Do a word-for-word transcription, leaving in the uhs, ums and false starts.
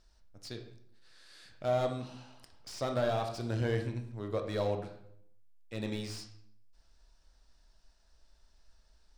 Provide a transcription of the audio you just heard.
That's it. Um, Sunday afternoon, we've got the old enemies.